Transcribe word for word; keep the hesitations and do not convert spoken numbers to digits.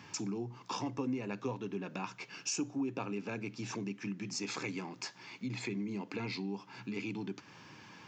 Sous l'eau, cramponné à la corde de la barque, secoué par les vagues qui font des culbutes effrayantes. Il fait nuit en plein jour, les rideaux de